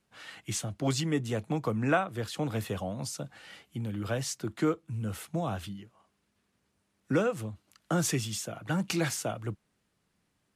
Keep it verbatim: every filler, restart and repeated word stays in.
et s'impose immédiatement comme la version de référence. Il ne lui reste que neuf mois à vivre. L'œuvre, insaisissable, inclassable,